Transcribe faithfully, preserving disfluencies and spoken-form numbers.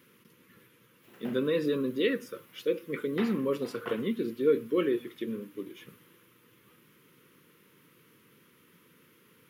Индонезия надеется, что этот механизм можно сохранить и сделать более эффективным в будущем.